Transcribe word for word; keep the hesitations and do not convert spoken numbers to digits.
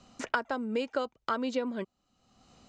आतां मेकअप आमी जे म्हण